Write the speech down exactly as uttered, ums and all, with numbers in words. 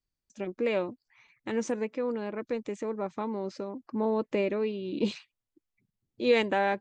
nuestro empleo, a no ser de que uno de repente se vuelva famoso como botero y, y venda